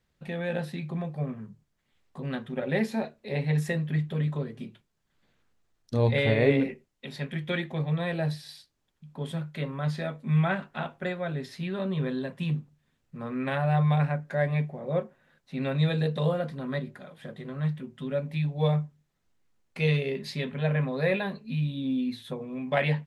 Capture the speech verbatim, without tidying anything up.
que ver así como con, con naturaleza es el centro histórico de Quito. Ok, Eh, el centro histórico es una de las cosas que más, se ha, más ha prevalecido a nivel latino, no nada más acá en Ecuador, sino a nivel de toda Latinoamérica. O sea, tiene una estructura antigua que siempre la remodelan y son varias